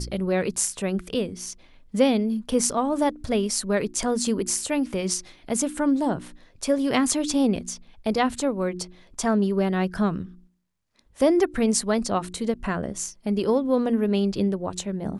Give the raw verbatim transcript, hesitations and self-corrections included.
and where its strength is. Then kiss all that place where it tells you its strength is, as if from love, till you ascertain it, and afterward tell me when I come." Then the prince went off to the palace, and the old woman remained in the watermill.